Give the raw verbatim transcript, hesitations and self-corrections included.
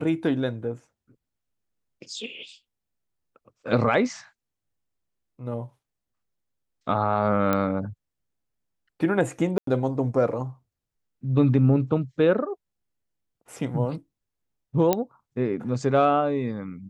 Rito y lentes. ¿Rice? No. Ah, Tiene una skin donde monta un perro. ¿donde monta un perro? Simón. ¿Cómo? Eh, ¿no será em,